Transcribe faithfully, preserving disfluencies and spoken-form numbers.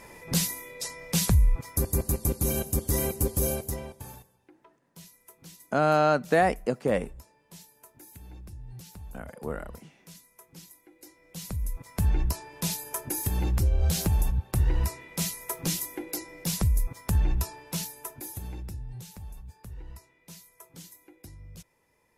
Uh, that, okay. All right, where are we?